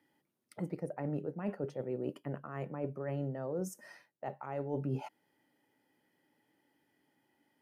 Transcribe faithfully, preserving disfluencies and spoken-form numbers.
is because I meet with my coach every week, and I my brain knows that I will be